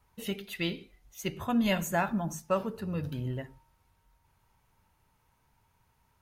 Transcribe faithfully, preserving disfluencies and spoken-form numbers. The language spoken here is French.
effectuer ses premières armes en sport automobile.